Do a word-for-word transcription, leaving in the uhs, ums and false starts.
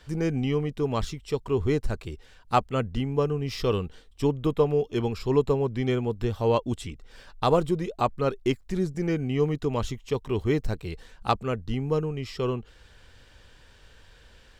দিনের নিয়মিত মাসিকচক্র হয়ে থাকে, আপনার ডিম্বাণু নিঃসরণ চোদ্দতম এবং ষোলতম দিনের মধ্যে হওয়া উচিত। আবার যদি আপনার একত্রিশ দিনের নিয়মিত মাসিকচক্র হয়ে থাকে, আপনার ডিম্বাণু নিঃসরণ